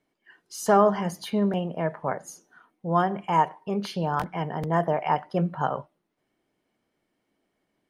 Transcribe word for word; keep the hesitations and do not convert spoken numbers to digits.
Seoul has two main airports, one at Incheon and another at Gimpo.